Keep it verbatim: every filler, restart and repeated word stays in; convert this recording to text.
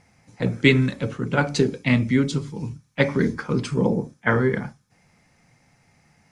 had been a productive and beautiful agricultural area.